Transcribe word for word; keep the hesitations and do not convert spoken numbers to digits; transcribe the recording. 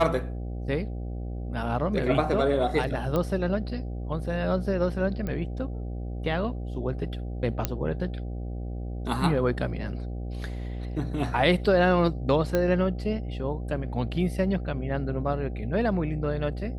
¿Sí? Me agarro, me visto a las doce de la noche, once, once, doce de la noche me visto. ¿Qué hago? Subo el techo, me paso por el techo. Ajá. Y me voy caminando. A esto eran doce de la noche, yo con quince años caminando en un barrio que no era muy lindo de noche,